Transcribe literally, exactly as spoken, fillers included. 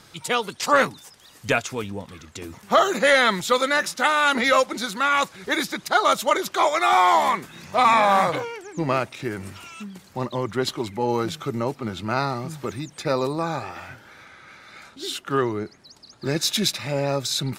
You tell the truth. That's what you want me to do. Hurt him, so the next time he opens his mouth, it is to tell us what is going on! Ah, who am I kidding? One of O'Driscoll's boys couldn't open his mouth, but he'd tell a lie. Screw it. Let's just have some